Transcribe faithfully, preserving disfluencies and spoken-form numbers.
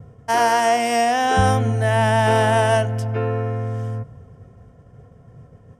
I am not